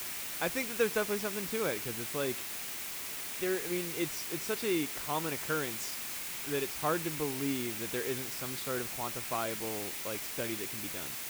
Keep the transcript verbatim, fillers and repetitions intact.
I think that there's definitely something to it, because it's like, there. I mean, it's it's such a common occurrence that it's hard to believe that there isn't some sort of quantifiable like study that can be done.